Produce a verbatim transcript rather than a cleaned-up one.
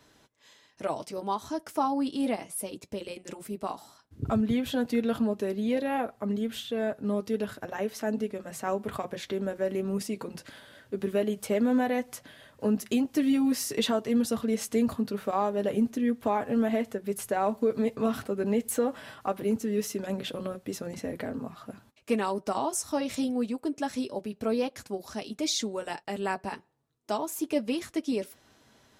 Radio machen gefalle ihr, sagt Belen Rufi-Bach. Am liebsten natürlich moderieren, am liebsten natürlich eine Live-Sendung, wenn man selber bestimmen kann, welche Musik und über welche Themen man redet. Und Interviews ist halt immer so ein bisschen das Ding, kommt darauf an, welchen Interviewpartner man hat, ob jetzt der auch gut mitmacht oder nicht so. Aber Interviews sind manchmal auch noch etwas, was ich sehr gerne mache. Genau das können Kinder und Jugendliche auch bei Projektwochen in den Schulen erleben. Das ist eine wichtige Erfahrung.